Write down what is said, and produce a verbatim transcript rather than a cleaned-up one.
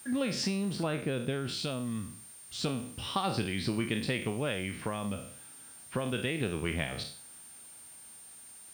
certainly seems like uh, there's some some positives that we can take away from from the data that we have.